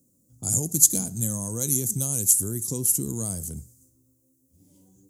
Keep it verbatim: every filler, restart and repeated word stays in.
I hope it's gotten there already. If not, it's very close to arriving.